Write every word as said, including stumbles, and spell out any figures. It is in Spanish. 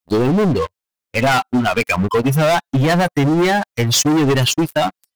todo el mundo. Era una beca muy cotizada y Ada tenía el sueño de ir a Suiza